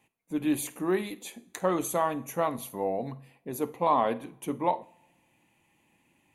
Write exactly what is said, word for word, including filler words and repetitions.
The discrete cosine transform is applied to block.